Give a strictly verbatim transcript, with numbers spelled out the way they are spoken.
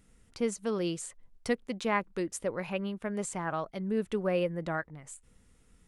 his valise, took the jackboots that were hanging from the saddle, and moved away in the darkness.